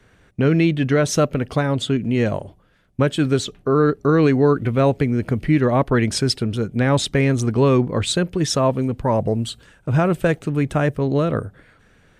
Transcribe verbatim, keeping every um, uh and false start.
No need to dress up in a clown suit and yell. Much of this er- early work developing the computer operating systems that now spans the globe are simply solving the problems of how to effectively type a letter.